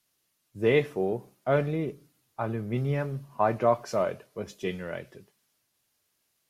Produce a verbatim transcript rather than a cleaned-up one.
Therefore, only aluminium hydroxide was generated.